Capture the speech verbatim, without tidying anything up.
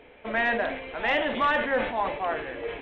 Amanda. Amanda's my beer pong partner.